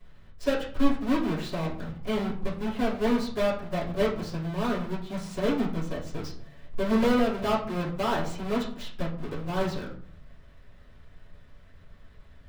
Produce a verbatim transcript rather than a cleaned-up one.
Such proof will be sovereign, and if we have one spark of that greatness of mind which you say he possesses, then he may not adopt your advice, he must respect the adviser.